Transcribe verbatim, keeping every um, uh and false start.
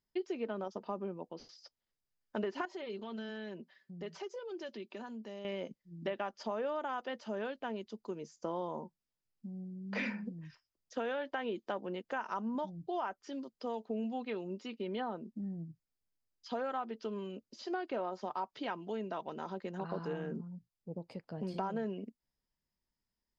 일찍 일어나서 밥을 먹었어. 근데 사실 이거는 내 음, 체질 문제도 있긴 한데 음, 내가 저혈압에 저혈당이 조금 있어. 음, 저혈당이 있다 보니까 안 음, 먹고 아침부터 공복에 움직이면 음. 저혈압이 좀 심하게 와서 앞이 안 보인다거나 하긴 하거든. 아, 음, 그렇게까지? 나는